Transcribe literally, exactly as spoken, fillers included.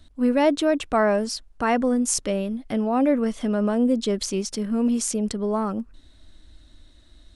We read George Borrow's Bible in Spain and wandered with him among the gypsies to whom he seemed to belong.